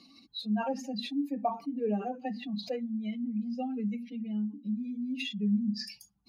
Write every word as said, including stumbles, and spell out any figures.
Son arrestation fait partie de la répression stalinienne visant les écrivains yiddish de Minsk.